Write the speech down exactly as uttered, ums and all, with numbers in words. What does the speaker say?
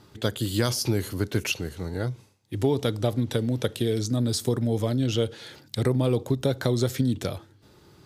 takich jasnych wytycznych, no nie? I było tak dawno temu takie znane sformułowanie, że Roma locuta, causa finita.